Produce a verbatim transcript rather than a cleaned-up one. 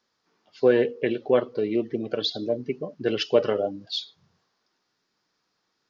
Fue el cuarto y último transatlántico de los Cuatro Grandes.